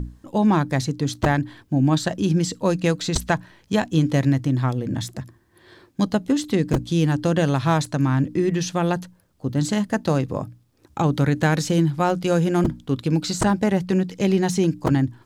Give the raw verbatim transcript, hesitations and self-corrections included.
omaa käsitystään muun muassa ihmisoikeuksista ja internetin hallinnasta. Mutta pystyykö Kiina todella haastamaan Yhdysvallat, kuten se ehkä toivoo? Autoritaarisiin valtioihin on tutkimuksissaan perehtynyt Elina Sinkkonen